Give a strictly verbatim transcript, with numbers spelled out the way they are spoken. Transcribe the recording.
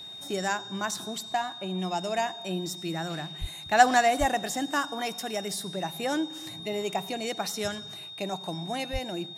sociedad más justa e innovadora e inspiradora. Cada una de ellas representa una historia de superación, de dedicación y de pasión que nos conmueve, nos inspira.